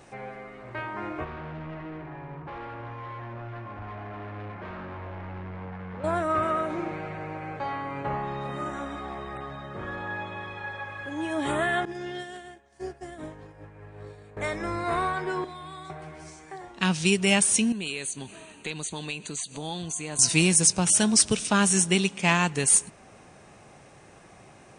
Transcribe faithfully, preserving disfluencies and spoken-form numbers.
A vida é assim mesmo. Temos momentos bons e às vezes passamos por fases delicadas.